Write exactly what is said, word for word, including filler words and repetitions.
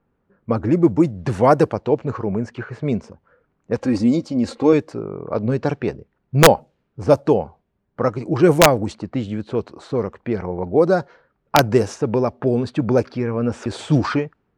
могли бы быть два допотопных румынских эсминца. Это, извините, не стоит одной торпеды. Но зато уже в августе тысяча девятьсот сорок первого года Одесса была полностью блокирована с суши